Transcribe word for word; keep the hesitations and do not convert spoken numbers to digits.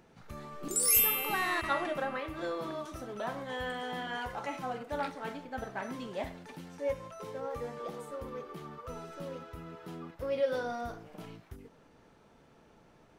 Coklat, kamu udah pernah main belum? Seru banget. Oke, kalau gitu langsung aja kita bertanding ya. Sweet, dua, dua, tiga, sweet, sweet. Uwi dulu.